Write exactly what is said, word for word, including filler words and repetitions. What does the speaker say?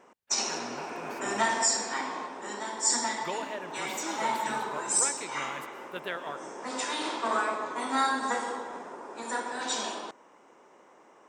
Go ahead and pursue those things, but recognize that there are... Retreat board, and then the, it's approaching.